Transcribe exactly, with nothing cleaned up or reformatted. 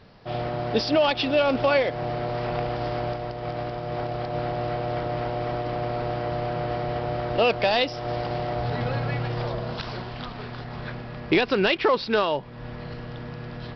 The snow actually lit on fire. Look, guys. You got some nitro snow.